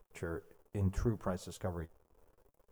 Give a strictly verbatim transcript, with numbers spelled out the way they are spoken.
in true price discovery